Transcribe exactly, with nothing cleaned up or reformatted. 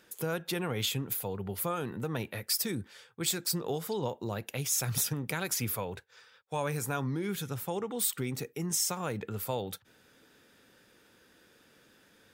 third generation foldable phone, the Mate X two, which looks an awful lot like a Samsung Galaxy Fold. Huawei has now moved the foldable screen to inside the Fold.